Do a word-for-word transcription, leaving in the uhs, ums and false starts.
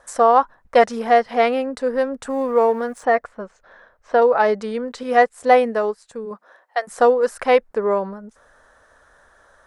saw that he had hanging to him two Roman sexes, so I deemed he had slain those two, and so escaped the Romans.